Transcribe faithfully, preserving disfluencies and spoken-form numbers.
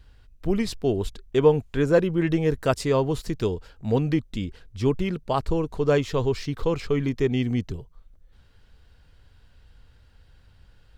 Police post এবং treasury বিল্ডিংয়ের কাছে অবস্থিত, মন্দিরটি জটিল পাথর খোদাই সহ শিখর শৈলীতে নির্মিত।